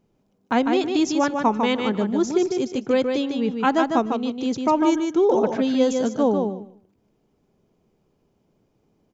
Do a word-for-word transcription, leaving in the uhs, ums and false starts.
I made this one comment on the Muslims integrating with other communities probably two or three years ago.